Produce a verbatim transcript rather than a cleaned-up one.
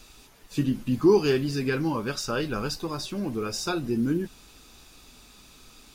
Philippe Bigot réalise également à Versailles la restauration de la salle des menus.